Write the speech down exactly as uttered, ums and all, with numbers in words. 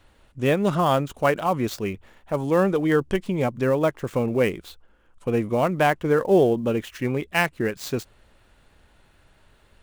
Then the Hans, quite obviously, have learned that we are picking up their electrophone waves, for they've gone back to their old but extremely accurate system.